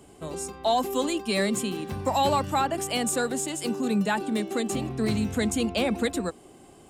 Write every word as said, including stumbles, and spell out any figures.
all fully guaranteed. For all our products and services, including document printing, three D printing, and printer